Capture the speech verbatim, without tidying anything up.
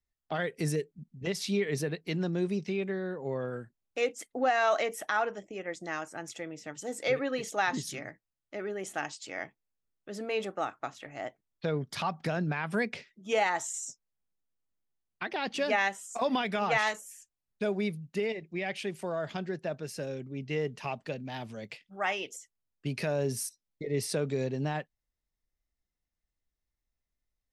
All right. Is it this year? Is it in the movie theater or? It's well, it's out of the theaters now. It's on streaming services. It released last year. It released last year. It was a major blockbuster hit. So Top Gun Maverick? Yes. I gotcha. Yes. Oh my gosh. Yes. So we did, we actually, for our hundredth episode, we did Top Gun Maverick. Right. Because it is so good. And that